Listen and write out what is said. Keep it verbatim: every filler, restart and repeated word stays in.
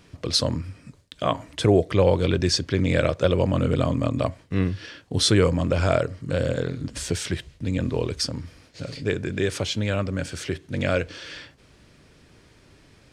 som ja, tråklag eller disciplinerat eller vad man nu vill använda. Mm. Och så gör man det här med förflyttningen då liksom. Det, det, det är fascinerande med förflyttningar.